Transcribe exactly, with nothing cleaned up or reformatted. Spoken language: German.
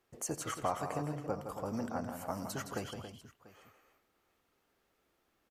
Sätze zur Spracherkennung beim Träumen anfangen zu sprechen.